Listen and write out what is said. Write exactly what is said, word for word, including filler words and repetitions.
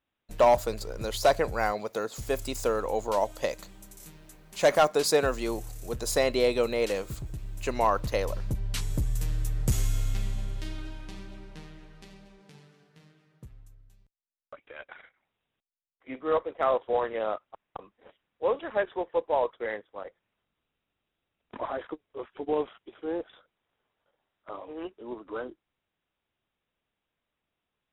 Dolphins in their second round with their fifty-third overall pick. Check out this interview with the San Diego native, Jamar Taylor. Like that. You grew up in California. Um, what was your high school football experience like? My high school football experience? Um, mm-hmm. It was great.